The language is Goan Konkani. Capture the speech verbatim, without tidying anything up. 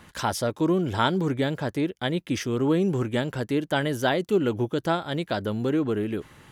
खासा करून ल्हान भुरग्यांखातीर आनी किशोरवयीन भुरग्यांखातीर ताणें जायत्यो लघुकथा आनी कादंबऱ्यो बरयल्यो.